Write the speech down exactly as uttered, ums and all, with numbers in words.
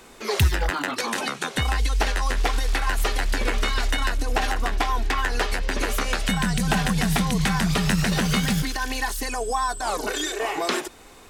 Lo guata.